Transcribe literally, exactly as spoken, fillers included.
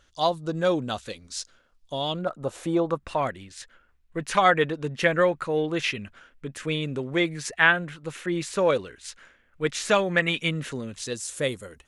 of the Know-Nothings on the field of parties retarded the general coalition between the Whigs and the Free Soilers, which so many influences favored.